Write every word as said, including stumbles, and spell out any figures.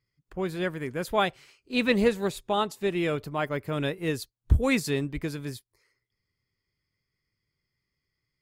poisoned everything. That's why even his response video to Mike Licona is poisoned because of his